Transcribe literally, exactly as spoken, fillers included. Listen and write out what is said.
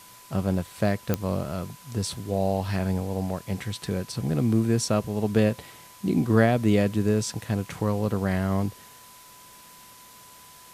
of an effect of, a, of this wall having a little more interest to it. So I'm going to move this up a little bit. You can grab the edge of this and kind of twirl it around.